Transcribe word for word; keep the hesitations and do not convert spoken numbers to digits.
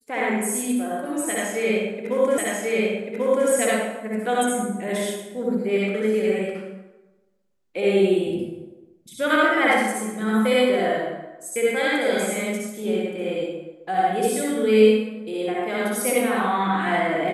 Enfin, comment ça se fait et pourquoi ça se fait et pourquoi ça fait partie, euh, je trouve, des préférés. Et je me rappelle pas du titre, mais en fait, euh, c'était très intéressant ce qui était euh, il est surdoué et il a perdu ses parents. euh,